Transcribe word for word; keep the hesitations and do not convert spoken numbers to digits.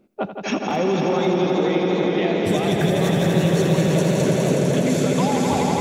I was going to drink. Yeah.